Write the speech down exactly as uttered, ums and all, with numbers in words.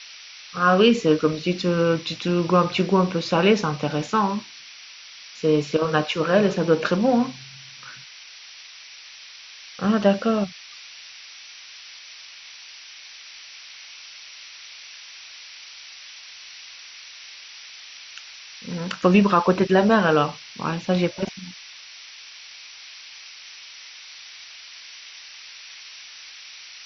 Ah oui, c'est comme si tu, tu te goûtes un petit goût un peu salé, c'est intéressant, hein. C'est, c'est au naturel et ça doit être très bon, hein. Ah d'accord. Mhm. Faut vivre à côté de la mer alors. Ouais, ça j'ai pas.